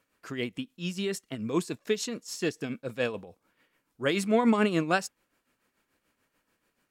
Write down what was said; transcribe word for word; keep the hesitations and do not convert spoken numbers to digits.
Create the easiest and most efficient system available. Raise more money in less